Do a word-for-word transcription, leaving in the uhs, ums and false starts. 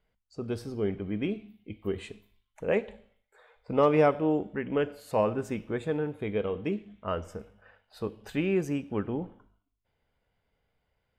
So this is going to be the equation, right? So now we have to pretty much solve this equation and figure out the answer. So three is equal to